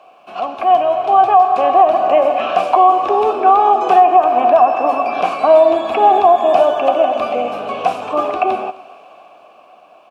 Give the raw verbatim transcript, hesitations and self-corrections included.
Aunque no pueda tenerte con tu nombre a mi lado, aunque no deba quererte, porque